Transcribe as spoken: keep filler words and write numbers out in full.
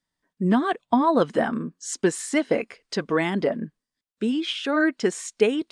Not all of them specific to Brandon. Be sure to stay